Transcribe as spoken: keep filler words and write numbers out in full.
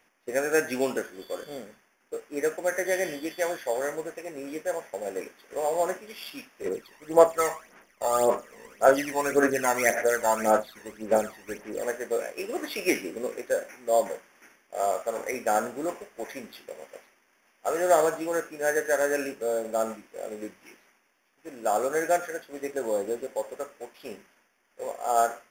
সেখানে তার জীবনটা শুরু করে। তো এরকম একটা জায়গায় নিজেকে আমি শহরের মধ্যে থেকে নিয়ে যেতে আমার সময় লেগেছে এবং আমার অনেক কিছু শিখতে হয়েছে। শুধুমাত্র আমি যদি মনে করি যে না আমি একটা গান নাচ শিখেছি, গান শিখেছি, অনেকে তো এগুলো তো শিখেছি, এগুলো এটা নর্মাল, কারণ এই গানগুলো খুব কঠিন ছিল আমার কাছে। আমি ধরো আমার জীবনে তিন হাজার চার হাজার গান দিতে আমি লিখ দিয়েছি, কিন্তু লালনের গান সেটা ছবি দেখলে বোঝা যায় যে কতটা কঠিন। তো আর